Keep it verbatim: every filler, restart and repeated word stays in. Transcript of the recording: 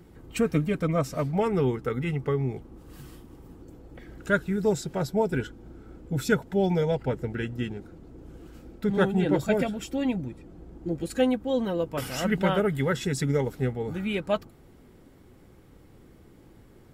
Что-то где-то нас обманывают, а где не пойму. Как видосы посмотришь, у всех полная лопата, блядь, денег. Тут ну, как не, не ну хотя бы что-нибудь. Ну пускай не полная лопата. Шли одна... по дороге, вообще сигналов не было. Две под...